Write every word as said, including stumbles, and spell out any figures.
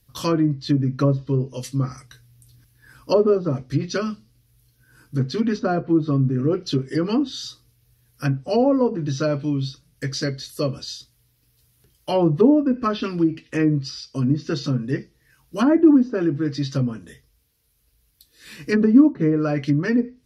according to the Gospel of Mark. Others are Peter, the two disciples on the road to Emmaus, and all of the disciples except Thomas. Although the Passion Week ends on Easter Sunday, why do we celebrate Easter Monday? In the U K, like in many